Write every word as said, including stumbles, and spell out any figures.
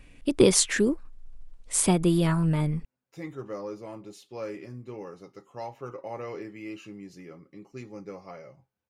"It is true," said the young man. Tinkerbell is on display indoors at the Crawford Auto Aviation Museum in Cleveland, Ohio.